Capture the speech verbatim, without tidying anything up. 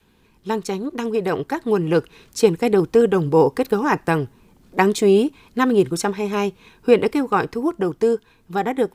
Lang Chánh đang huy động các nguồn lực triển khai đầu tư đồng bộ kết cấu hạ tầng. Đáng chú ý, năm hai nghìn không trăm hai mươi hai, huyện đã kêu gọi thu hút đầu tư và đã được